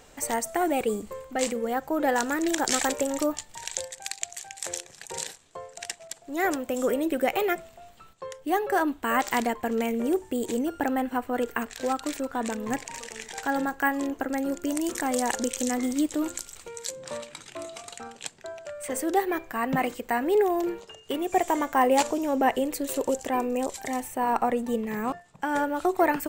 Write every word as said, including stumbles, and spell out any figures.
rasa strawberry. By the way, aku udah lama nih nggak makan tenggo. Nyam, tenggo ini juga enak. Yang keempat ada permen Yupi. Ini permen favorit aku, aku suka banget. Kalau makan permen Yupi ini kayak bikin nagih gitu. Sesudah makan, mari kita minum. Ini pertama kali aku nyobain susu Ultra Milk rasa original. Um, aku kurang suka